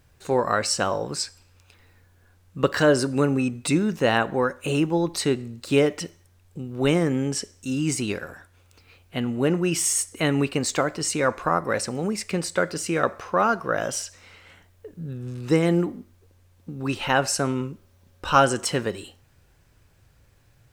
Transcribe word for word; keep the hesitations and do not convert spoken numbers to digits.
for ourselves. Because when we do that, we're able to get wins easier. And when we and we can start to see our progress. And when we can start to see our progress, then we have some positivity.